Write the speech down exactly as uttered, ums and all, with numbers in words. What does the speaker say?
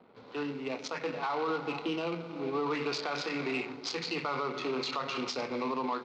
During the uh, second hour of the keynote, we will be discussing the sixty-five oh two instruction set in a little more